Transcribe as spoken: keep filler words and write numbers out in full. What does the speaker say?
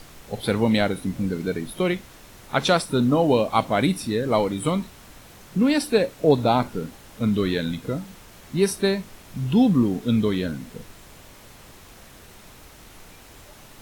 observăm iarăși din punct de vedere istoric, această nouă apariție la orizont nu este odată îndoielnică, este dublu îndoielnică.